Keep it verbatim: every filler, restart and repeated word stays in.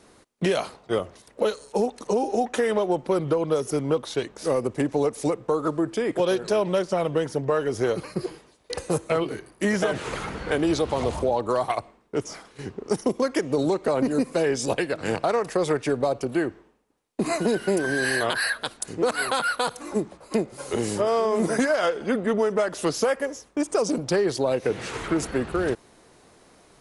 Yeah. Yeah. Wait, who, who who came up with putting donuts in milkshakes? Uh, the people at Flip Burger Boutique. Well, they apparently. tell them next time to bring some burgers here. and, ease up. and ease up on the foie gras. It's, look at the look on your face. Like, I don't trust what you're about to do. um, yeah, you, you went back for seconds. This doesn't taste like a Krispy Kreme.